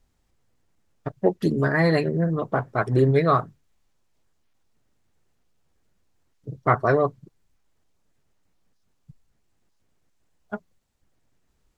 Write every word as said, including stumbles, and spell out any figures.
พวกกิ่งไม้อะไรก็มาปักปักดินไว้ก่อนปักไว้ว่า